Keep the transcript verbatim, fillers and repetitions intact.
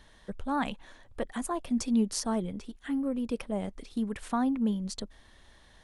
reply, but as I continued silent, he angrily declared that he would find means to